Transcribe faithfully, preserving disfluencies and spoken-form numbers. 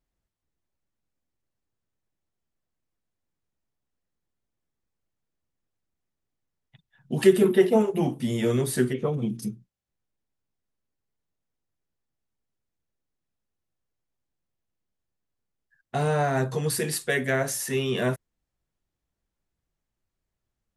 O que que, o que que é um duping? Eu não sei o que que é um duping. Ah, como se eles pegassem a...